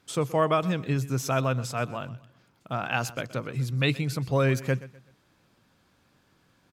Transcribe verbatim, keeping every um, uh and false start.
so far about him is the sideline to sideline uh, aspect of it. He's making some plays. Catch-